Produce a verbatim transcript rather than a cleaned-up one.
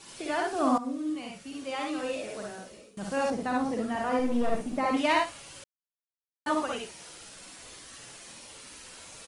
llegando a un eh, fin de año, eh, bueno, eh, nosotros estamos en una radio universitaria, estamos con el